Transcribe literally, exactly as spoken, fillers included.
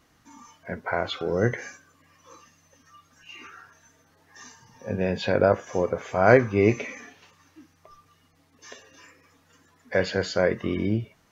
and password, and then set up for the five gig S S I D